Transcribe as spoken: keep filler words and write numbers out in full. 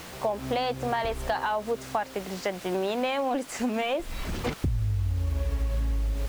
complet, mai ales că a avut foarte grijă de mine. Mulțumesc!